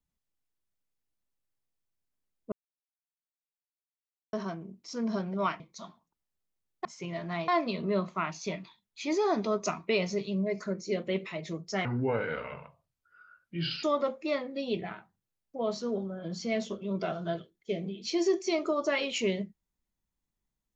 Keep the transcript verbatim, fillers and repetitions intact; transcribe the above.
很是很暖那种心的那一种。但你有没有发现，其实很多长辈也是因为科技而被排除在外啊？你说的便利啦，或者是我们现在所用到的那种便利，其实建构在一群